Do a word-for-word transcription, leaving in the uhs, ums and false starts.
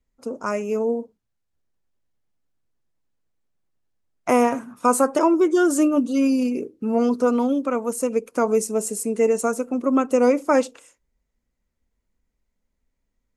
Aí eu é, faço até um videozinho de montando um para você ver que talvez se você se interessar, você compra o material e faz.